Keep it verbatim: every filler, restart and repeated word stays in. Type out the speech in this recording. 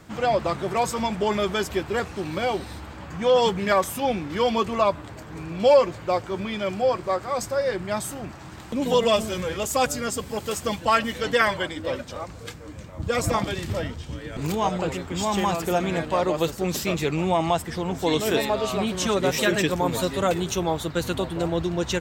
Vreau, dacă vreau să mă îmbolnăvesc, e dreptul meu, eu mi-asum, eu mă duc la mort, dacă mâine mor, dacă asta e, mi-asum. Nu vă luați de noi, lăsați-ne să protestăm painică, de-aia am venit aici. De asta am venit aici. Nu am, nu am mască la mine, pare rău, vă spun sincer, nu am mască și eu nu folosesc. Și nici eu, dar știu că m-am săturat, nici eu m-am săturat, peste tot unde mă duc mă cer